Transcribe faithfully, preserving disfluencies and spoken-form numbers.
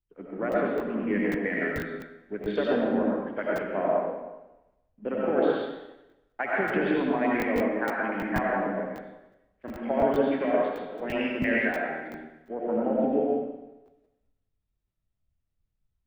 aggressive clean vehicle standards, with several more expected to follow. But of course, I could just remind you of what's happening in California, from cars and trucks to planes and air taxis, or from multiple